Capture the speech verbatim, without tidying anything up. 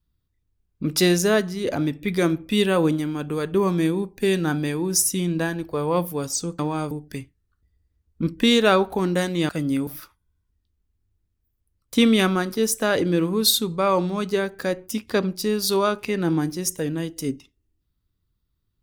Mchezaji amepiga mpira wenye madoadoa meupe na meusi ndani kwa wavu wa soka weupe. Mpira uko ndani ya nyeupe. Timu ya Manchester imeruhusu bao moja katika mchezo wake na Manchester United.